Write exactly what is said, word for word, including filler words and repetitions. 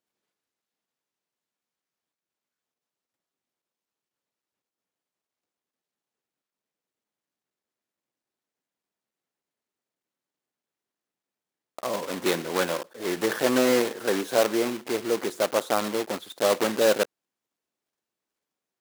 Oh, entiendo. Bueno, eh, déjeme revisar bien qué es lo que está pasando con su estado de cuenta de